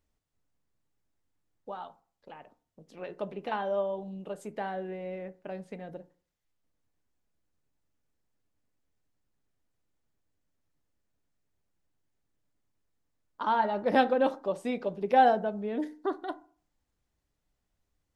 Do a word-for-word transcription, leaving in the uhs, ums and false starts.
Wow, claro. Re- complicado un recital de Frank Sinatra. Ah, la, la conozco, sí, complicada también.